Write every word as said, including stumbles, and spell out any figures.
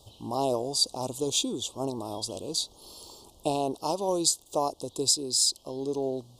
miles out of their shoes, running miles that is. And I've always thought that this is a little